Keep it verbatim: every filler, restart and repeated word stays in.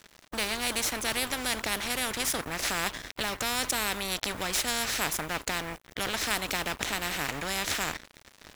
เดี๋ยวยังไงดิฉันจะรีบดำเนินการให้เร็วที่สุดนะคะแล้วก็จะมีกิฟต์วอเชอร์ค่ะสำหรับการลดราคาในการรับประทานอาหารด้วยค่ะ